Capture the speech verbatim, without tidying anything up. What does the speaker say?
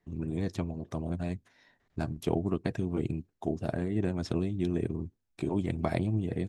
Mình nghĩ là trong vòng một tuần mình có thể làm chủ được cái thư viện cụ thể để mà xử lý dữ liệu kiểu dạng bản giống như vậy.